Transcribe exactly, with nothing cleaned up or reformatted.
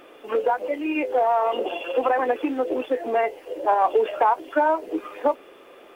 Наблюдатели по време на химната слушахме оставка.